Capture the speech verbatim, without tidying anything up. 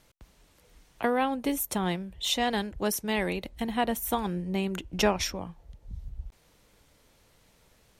Around this time, Shannon was married and had a son named Joshua.